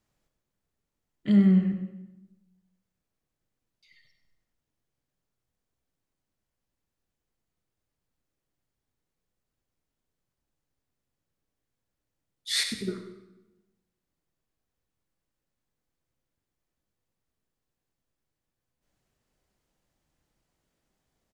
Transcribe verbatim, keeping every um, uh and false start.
嗯。是。